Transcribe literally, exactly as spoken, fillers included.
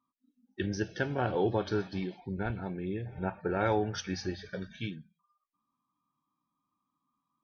Im September eroberte die Hunan-Armee nach Belagerung schließlich Anqing.